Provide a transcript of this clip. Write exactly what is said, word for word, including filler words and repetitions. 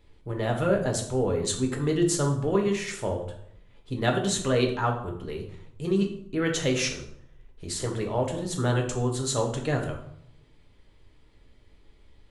Whenever, as boys, we committed some boyish fault, he never displayed outwardly any irritation. He simply altered his manner towards us altogether.